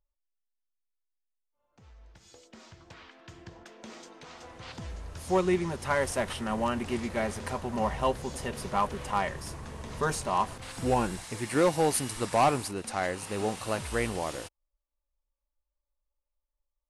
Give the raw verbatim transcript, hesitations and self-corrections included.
Before leaving the tire section, I wanted to give you guys a couple more helpful tips about the tires. First off, one. If you drill holes into the bottoms of the tires, they won't collect rainwater.